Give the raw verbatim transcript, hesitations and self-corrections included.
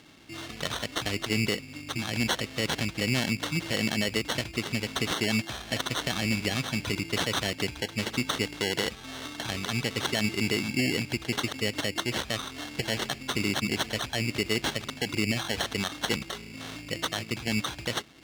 Zeitblinde. Zum einen steckt der Transgender im Computer in einer wirtschaftlichen Rezession, als das vor einem Jahr von politischer Seite prognostiziert wurde. Ein anderes Land in der E U entwickelt sich derzeit so stark, bereits abgelesen ist, dass einige Wirtschaftsprobleme hausgemacht sind. Der zweite Grund, dass